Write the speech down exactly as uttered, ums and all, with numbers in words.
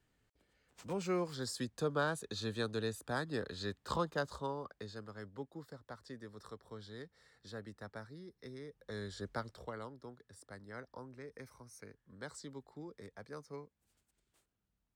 Bonjour, je suis Thomas, je viens de l'Espagne, j'ai trente-quatre ans et j'aimerais beaucoup faire partie de votre projet. J'habite à Paris et euh, je parle trois langues, donc espagnol, anglais et français. Merci beaucoup et à bientôt.